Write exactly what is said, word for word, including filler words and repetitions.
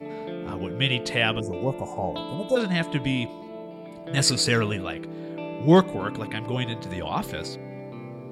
uh, what many tab as a workaholic. And it doesn't have to be necessarily like work work, like I'm going into the office.